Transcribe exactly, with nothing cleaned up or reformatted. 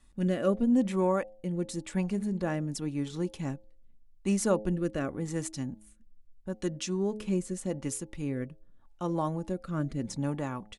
When I opened the drawer in which the trinkets and diamonds were usually kept, these opened without resistance, but the jewel cases had disappeared, along with their contents, no doubt.